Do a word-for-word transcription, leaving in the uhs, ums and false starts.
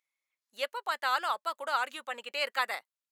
எப்ப பார்த்தாலும் அப்பா கூட ஆர்கியூ பண்ணிக்கிட்டே இருக்காத.